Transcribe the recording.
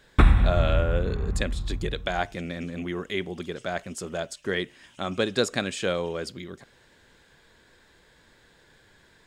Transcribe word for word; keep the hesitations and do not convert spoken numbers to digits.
uh, attempt to get it back, and, and, and we were able to get it back, and so that's great. Um, but it does kind of show as we were